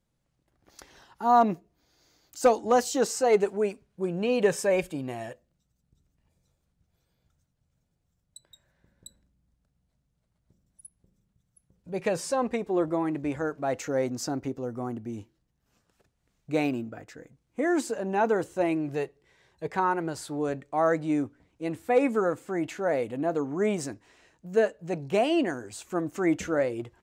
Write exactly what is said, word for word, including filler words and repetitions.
Um, so let's just say that we, we need a safety net. Because some people are going to be hurt by trade and some people are going to be gaining by trade. Here's another thing that economists would argue in favor of free trade, another reason. The, the gainers from free trade